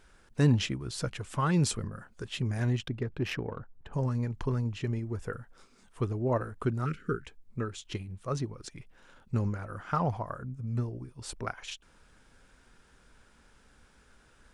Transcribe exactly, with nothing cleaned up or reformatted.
Then she was such a fine swimmer that she managed to get to shore, towing and pulling Jimmy with her, for the water could not hurt Nurse Jane Fuzzy Wuzzy, no matter how hard the mill wheel splashed.